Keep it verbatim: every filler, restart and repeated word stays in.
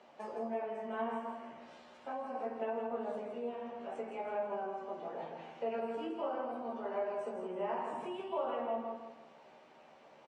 Una vez más, estamos afectados con la sequía, la sequía no la podemos controlar, pero sí podemos controlar la seguridad, sí podemos